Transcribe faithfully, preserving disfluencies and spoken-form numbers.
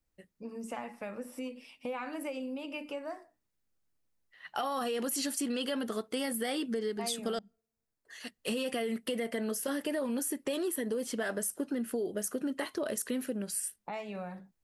مش عارفة، بصي هي عاملة زي الميجا كده. اه، هي بصي شفتي الميجا متغطيه ازاي بال- بالشوكولاته؟ ايوه. هي كانت كده، كان نصها كده والنص التاني سندوتش بقى بسكوت من فوق بسكوت من تحت وايس كريم في النص. ايوه